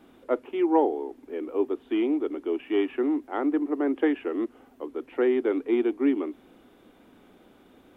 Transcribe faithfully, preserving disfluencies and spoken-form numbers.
a key role in overseeing the negotiation and implementation of the trade and aid agreements